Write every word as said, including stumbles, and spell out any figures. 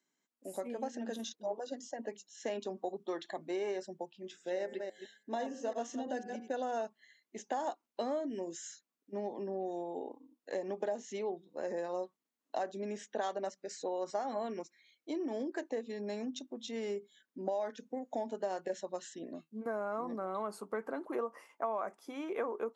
Com qualquer Sim, vacina que a gente toma, a gente sente, sente um pouco de dor de cabeça, um pouquinho de febre, mas a vacina da gripe, ela está há anos no, no, é, no Brasil, ela administrada nas pessoas há anos, e nunca teve nenhum tipo de morte por conta da, dessa vacina. Não, né? não, é super tranquilo. Ó, aqui eu, eu